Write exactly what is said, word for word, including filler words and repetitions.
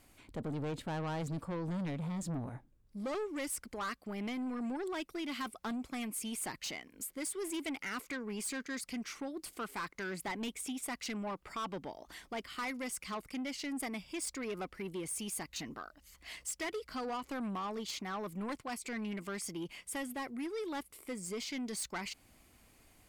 W H Y Y's Nicole Leonard has more. Low-risk Black women were more likely to have unplanned C-sections. This was even after researchers controlled for factors that make C-section more probable, like high-risk health conditions and a history of a previous C-section birth. Study co-author Molly Schnell of Northwestern University says that really left physician discretion.